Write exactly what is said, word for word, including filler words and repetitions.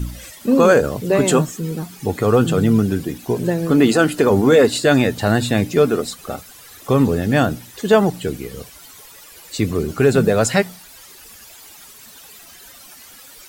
음, 거예요. 네, 그렇죠? 맞습니다. 뭐 결혼 전인 분들도 있고. 네. 그런데 이십, 삼십 대가 왜 시장에 자산시장에 뛰어들었을까? 그건 뭐냐면 투자 목적이에요. 집을. 그래서 내가 살